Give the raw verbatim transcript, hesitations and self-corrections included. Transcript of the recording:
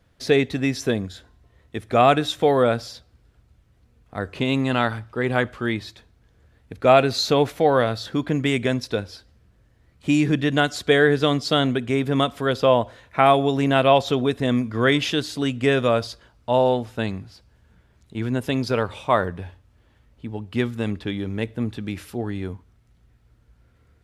Say to these things, if God is for us, our King and our great high priest, if God is so for us, who can be against us? He who did not spare his own Son, but gave him up for us all, how will he not also with him graciously give us all things? Even the things that are hard, he will give them to you and make them to be for you.